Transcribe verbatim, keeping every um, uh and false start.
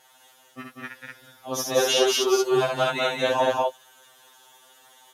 Aus der Schule hat man den Haupt